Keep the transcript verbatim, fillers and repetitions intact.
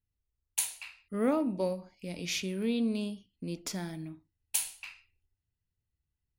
Robo ya ishirini ni tano.